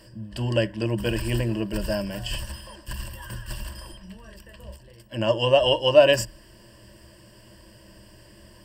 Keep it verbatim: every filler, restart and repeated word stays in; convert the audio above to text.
do like a little bit of healing, a little bit of damage. And all that, all, all that is